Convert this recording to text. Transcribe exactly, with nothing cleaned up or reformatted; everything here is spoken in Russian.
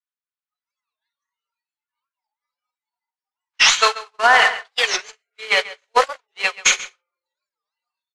Что бывает, если тебе форму девушку